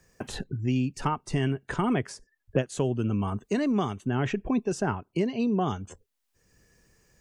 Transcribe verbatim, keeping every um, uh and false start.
the top ten comics that sold in the month. In a month, now I should point this out, in a month,